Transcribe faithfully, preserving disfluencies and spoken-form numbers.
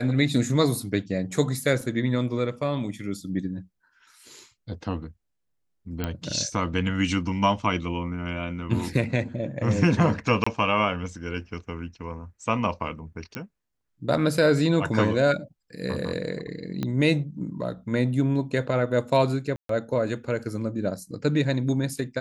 Evlendirmek için uçurmaz mısın peki yani? Çok isterse bir milyon dolara falan mı uçurursun birini? E tabii. Ya kişisel benim vücudumdan faydalanıyor yani bu. Evet, Bir evet. noktada para vermesi gerekiyor tabii ki bana. Sen ne yapardın peki? Ben mesela zihin Akıllı. okumayla Aha. e, med, bak medyumluk yaparak veya falcılık yaparak kolayca para kazanabilir aslında. Tabii hani bu meslekler